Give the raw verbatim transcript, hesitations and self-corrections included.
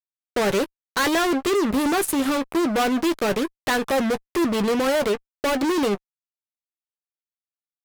ପରେ ଆଲାଉଦ୍ଦିନ ଭୀମସିଂହଙ୍କୁ ବନ୍ଦୀ କରି ତାଙ୍କ ମୁକ୍ତି ବିନିମୟରେ ପଦ୍ମିନୀ